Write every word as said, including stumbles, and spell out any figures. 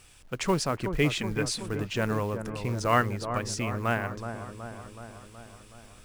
A choice occupation this for the general of the king's armies by sea and land.